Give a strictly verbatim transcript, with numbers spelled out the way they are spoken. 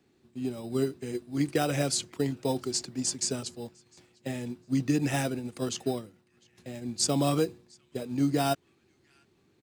You know, we're, we've got to have supreme focus to be successful, and we didn't have it in the first quarter. And some of it, got new guys.